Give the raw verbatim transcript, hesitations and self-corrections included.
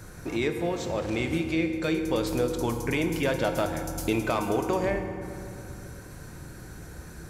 Air force और navy के कई पर्सनल्स को ट्रेन किया जाता है। इनका मोटो है